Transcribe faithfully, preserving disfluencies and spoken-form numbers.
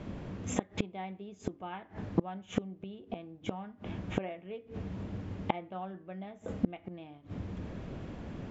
Satyendra Subar, Wan Shun B, and John Frederick Adolphus McNair.